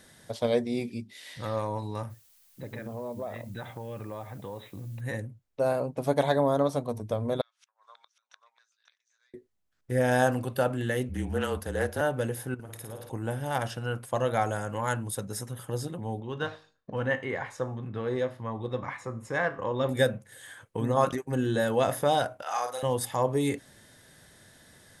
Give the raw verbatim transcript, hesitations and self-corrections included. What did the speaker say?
عشان العيد يجي. اه والله، ده اللي كان هو بقى، العيد ده حوار لوحده اصلا يعني. ده انت فاكر حاجة معينة مثلا كنت بتعملها في رمضان مثلا؟ يا انا كنت قبل العيد بيومين او ثلاثة بلف المكتبات كلها عشان اتفرج على انواع المسدسات الخرز اللي موجودة، وانقي احسن بندقية في موجودة باحسن سعر والله بجد. مم. وبنقعد يوم الوقفة اقعد انا واصحابي